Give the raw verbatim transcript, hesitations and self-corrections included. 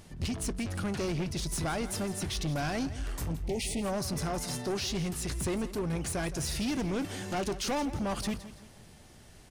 Pizza Bitcoin Day, heute ist der zweiundzwanzigsten Mai und Postfinance und das Haus of Satoshi haben sich zusammengetan und haben gesagt, das feiern wir, weil der Trump macht heute